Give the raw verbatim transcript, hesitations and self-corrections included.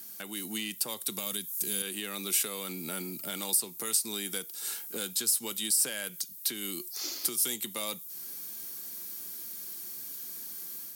We we talked about it uh, here on the show, and, and, and also personally, that uh, just what you said, to to think about